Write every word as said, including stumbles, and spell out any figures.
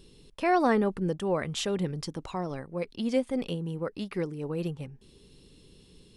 Caroline opened the door and showed him into the parlor, where Edith and Amy were eagerly awaiting him.